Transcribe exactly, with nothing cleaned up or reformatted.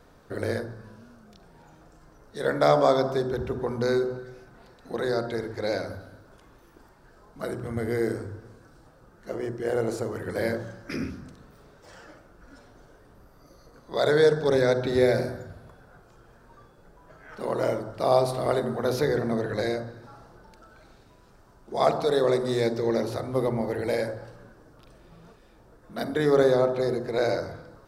இரண்டாம் பாகத்தை பெற்றுக்கொண்டு உரையாற்ற இருக்கிற மதிப்புமிகு கவி பேரரசு அவர்களே, வரவேற்புரையாற்றிய தோழர் தா ஸ்டாலின் குணசேகரன் அவர்களே, வாழ்த்துரை வழங்கிய தோழர் சண்முகம் அவர்களே, நன்றி உரையாற்ற இருக்கிற